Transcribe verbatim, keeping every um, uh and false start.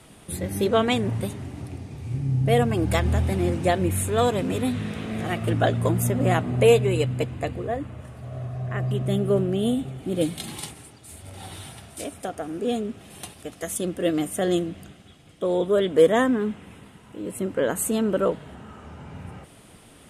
sucesivamente. Pero me encanta tener ya mis flores, miren, para que el balcón se vea bello y espectacular. Aquí tengo mi, miren, esta también, que esta siempre me salen todo el verano, y yo siempre la siembro.